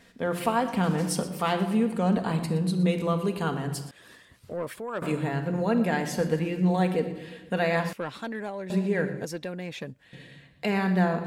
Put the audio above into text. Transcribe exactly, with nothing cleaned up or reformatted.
There are five comments. Five of you have gone to iTunes and made lovely comments. Or four of you have. And one guy said that he didn't like it, that I asked for one hundred dollars a year as a donation. And uh,